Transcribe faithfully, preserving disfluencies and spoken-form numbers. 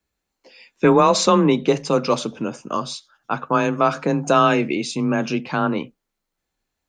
Fe welsom ni guto dros y penwythnos, ac mae e'n fachgen da i fi sy'n medru canu.